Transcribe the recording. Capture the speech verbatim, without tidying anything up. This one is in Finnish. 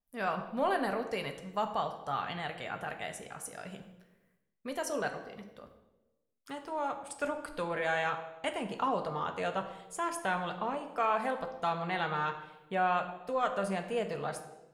Joo, mulle ne rutiinit vapauttaa energiaa tärkeisiin asioihin. Mitä sulle rutiinit tuo? Ne tuo struktuuria ja etenkin automaatiota, säästää mulle aikaa, helpottaa mun elämää ja tuo tosiaan tietynlaista